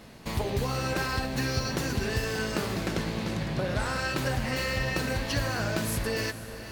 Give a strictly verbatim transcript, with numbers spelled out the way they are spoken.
For what I do to them, but I'm the hand of justice.